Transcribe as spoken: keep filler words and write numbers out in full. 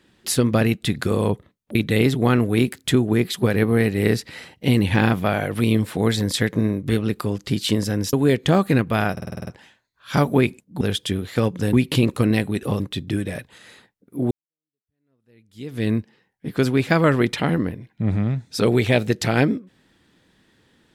somebody to go three days, one week, two weeks, whatever it is, and have uh, reinforced in certain biblical teachings. And so we're talking about uh, how we others to help them. We can connect with them to do that. They're given because we have our retirement. Mm-hmm. So we have the time.